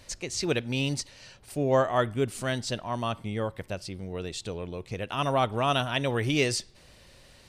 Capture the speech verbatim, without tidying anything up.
Let's get, see what it means for our good friends in Armonk, New York, if that's even where they still are located. Anurag Rana, I know where he is.